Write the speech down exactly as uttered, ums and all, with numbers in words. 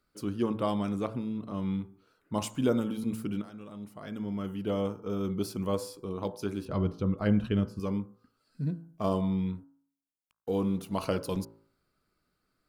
so hier und da meine Sachen, ähm, mache Spielanalysen für den einen oder anderen Verein immer mal wieder äh, ein bisschen was. Äh, hauptsächlich arbeite ich da mit einem Trainer zusammen mhm. ähm, und mache halt sonst